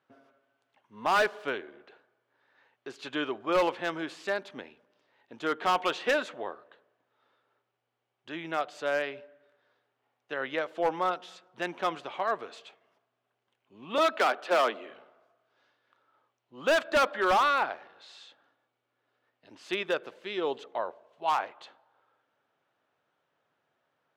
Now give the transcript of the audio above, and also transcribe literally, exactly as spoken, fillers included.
My food is to do the will of him who sent me and to accomplish his work. Do you not say, there are yet four months, then comes the harvest? Look, I tell you, lift up your eyes and see that the fields are white